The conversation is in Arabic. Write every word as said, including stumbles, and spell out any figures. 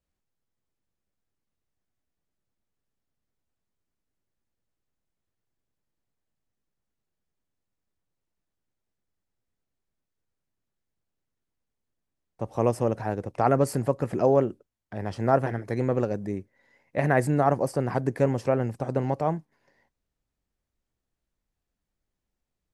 طب خلاص هقول لك حاجه. طب تعالى بس نفكر في الاول، يعني عشان نعرف احنا محتاجين مبلغ قد ايه. احنا عايزين نعرف اصلا نحدد كام المشروع اللي هنفتحه ده المطعم.